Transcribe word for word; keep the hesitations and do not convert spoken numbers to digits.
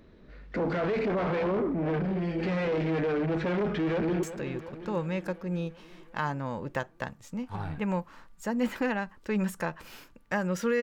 とかできませんのということを明確にあの歌ったんですね、はい、でも残念ながらと言いますかあのそれ